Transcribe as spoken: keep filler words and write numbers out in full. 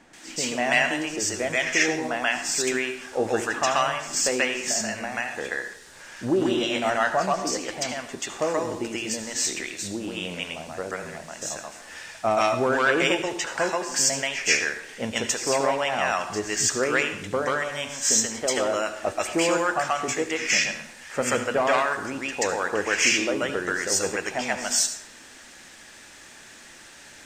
humanity's eventual mastery over time, space, and matter. We, in our clumsy attempt to probe these mysteries, we, meaning my brother and myself, uh, were able to coax nature into throwing out this great burning scintilla of pure contradiction from the dark retort where she labors over the chemist's